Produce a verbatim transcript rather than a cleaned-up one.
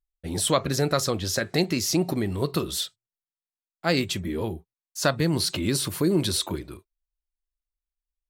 Em sua apresentação de setenta e cinco minutos? A H B O, sabemos que isso foi um descuido.